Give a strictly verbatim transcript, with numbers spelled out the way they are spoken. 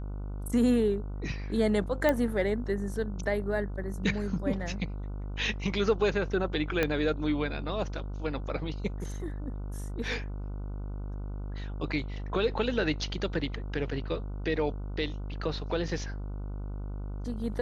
Sí, y en épocas diferentes, eso da igual, pero es muy buena. Sí. Incluso puede ser hasta una película de Navidad muy buena, ¿no? Hasta, bueno, para mí. Sí. Ok, ¿cuál, cuál es la de Chiquito Peri- pero perico, pero pel- picoso? ¿Cuál es esa? Chiquito